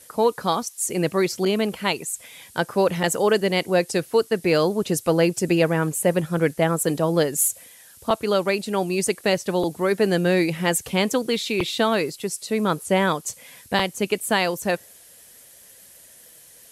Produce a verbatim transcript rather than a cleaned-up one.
court costs in the Bruce Lehrmann case. A court has ordered the network to foot the bill, which is believed to be around seven hundred thousand dollars. Popular regional music festival Group in the Moo has cancelled this year's shows just two months out. Bad ticket sales have